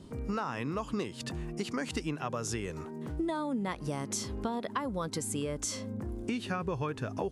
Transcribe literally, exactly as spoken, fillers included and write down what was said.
Nein, noch nicht. Ich möchte ihn aber sehen. No, not yet, but I want to see it. Ich habe heute auch